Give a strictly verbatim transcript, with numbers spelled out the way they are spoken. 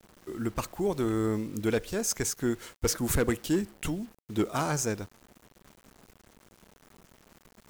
le parcours de, de la pièce, qu'est-ce que, parce que vous fabriquez tout de A à Z.